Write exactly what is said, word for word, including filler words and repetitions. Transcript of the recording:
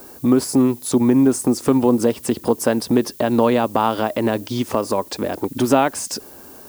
müssen zu mindestens fünfundsechzig Prozent mit erneuerbarer Energie versorgt werden. Du sagst,